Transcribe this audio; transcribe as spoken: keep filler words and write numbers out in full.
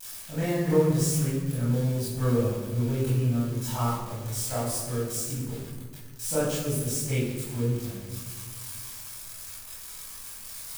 A man going to sleep in a mole's burrow and awakening on the top of the Strasbourg steeple. Such was the state of Gwynplaine.